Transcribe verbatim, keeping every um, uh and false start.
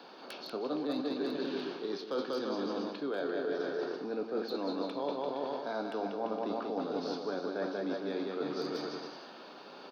So what I'm going to do is focus on, on two areas. I'm going to focus on the top and on one of the corners where the legs meet the aprons.